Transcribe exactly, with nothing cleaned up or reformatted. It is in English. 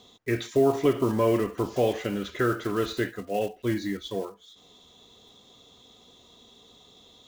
Its four-flipper mode of propulsion is characteristic of all plesiosaurs.